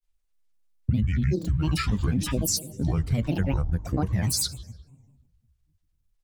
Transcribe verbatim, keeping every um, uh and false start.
Children's books located around the courthouse.